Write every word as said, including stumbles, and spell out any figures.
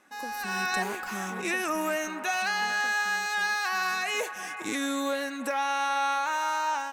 You and I, you and I.